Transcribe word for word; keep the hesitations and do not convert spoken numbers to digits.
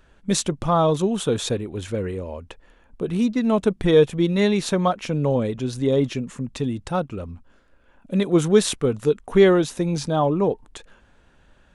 Mister Piles also said it was very odd, but he did not appear to be nearly so much annoyed as the agent from Tillietudlem, and it was whispered that, queer as things now looked,